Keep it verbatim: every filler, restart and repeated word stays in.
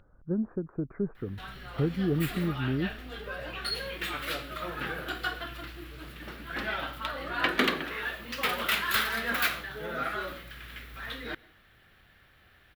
Then said Sir Tristram, heard ye anything of me?